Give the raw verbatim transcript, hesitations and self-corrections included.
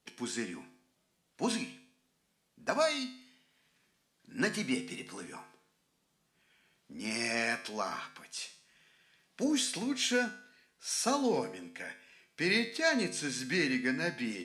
к пузырю. Пузырь, давай на тебе переплывем. Нет, Лапоть, пусть лучше соломинка перетянется с берега на берег.